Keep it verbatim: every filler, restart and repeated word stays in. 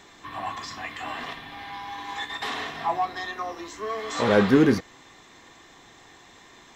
Oh, this night gone. I want men in all these rooms. Oh, that dude is